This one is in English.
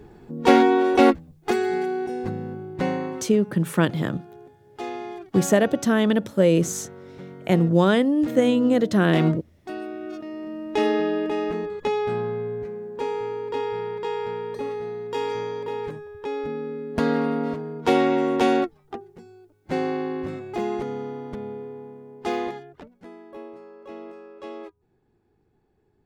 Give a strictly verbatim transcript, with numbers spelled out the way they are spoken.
To confront him. We set up a time and a place, and one thing at a time.